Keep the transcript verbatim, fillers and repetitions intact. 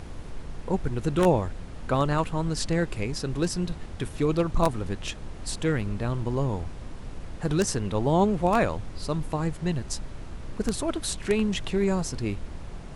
opened the door, gone out on the staircase, and listened to Fyodor Pavlovitch stirring down below. Had listened a long while, some five minutes, with a sort of strange curiosity,